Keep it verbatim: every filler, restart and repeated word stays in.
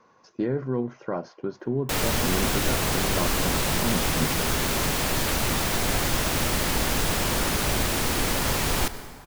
The overall thrust was towards getting in production rather than performance.